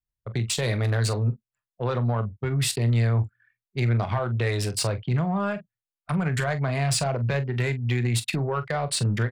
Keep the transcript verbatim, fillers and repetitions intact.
up each day. I mean, there's a, a little more boost in you. Even the hard days, it's like, you know what? I'm going to drag my ass out of bed today to do these two workouts and drink